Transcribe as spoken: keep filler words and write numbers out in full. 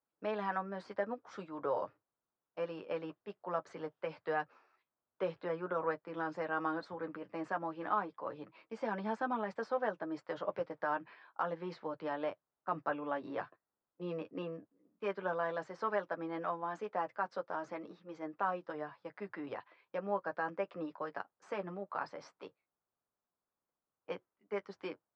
meillähän on myös sitä muksujudoa, eli, eli pikkulapsille tehtyä, tehtyä judo ruvettiin lanseeraamaan suurin piirtein samoihin aikoihin. Niin se on ihan samanlaista soveltamista, jos opetetaan alle viisivuotiaille kamppailulajia. Niin, niin tietyllä lailla se soveltaminen on vaan sitä, että katsotaan sen ihmisen taitoja ja kykyjä ja muokataan tekniikoita sen mukaisesti. Et tietysti